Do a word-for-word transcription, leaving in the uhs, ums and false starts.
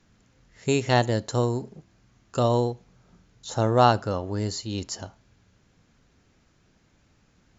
He had to go to Prague with it.